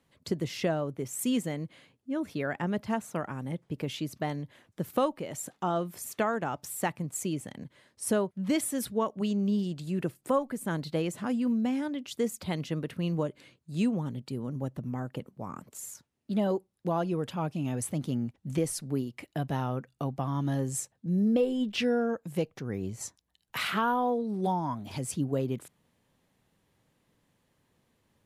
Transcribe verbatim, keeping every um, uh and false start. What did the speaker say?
to the show this season, you'll hear Emma Tessler on it because she's been the focus of Startup's second season. So this is what we need you to focus on today, is how you manage this tension between what you want to do and what the market wants. You know, while you were talking, I was thinking this week about Obama's major victories. How long has he waited?